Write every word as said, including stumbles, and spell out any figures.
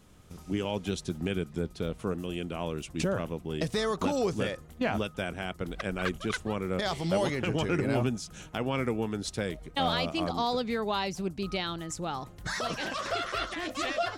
we all just admitted that uh, for a million dollars, we'd sure. probably if they were cool let, with let, it, yeah. let that happen. And I just wanted a, pay off a mortgage. I wanted, or two, a woman's. Know? I wanted a woman's take. No, uh, I think on, all of your wives would be down as well. Like,